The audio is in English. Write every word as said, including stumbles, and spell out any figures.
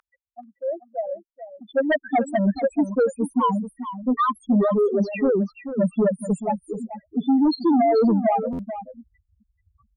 On the first day, the king of Hesham took his horse's hand and asked him whether it was true that he had suspected, if he wished to marry his daughter.